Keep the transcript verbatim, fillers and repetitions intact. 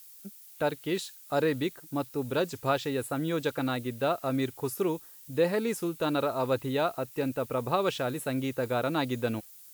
Turkish, Arabic ಮತ್ತು ಬ್ರಜ್ ಭಾಷೆಯ ಸಂಯೋಜಕನಾಗಿದ್ದ ಅಮೀರ್ ಖುಸ್ರು, ದೆಹಲಿ ಸುಲ್ತಾನರ ಅವಧಿಯ ಅತ್ಯಂತ ಪ್ರಭಾವಶಾಲಿ ಸಂಗೀತಗಾರನಾಗಿದ್ದನು.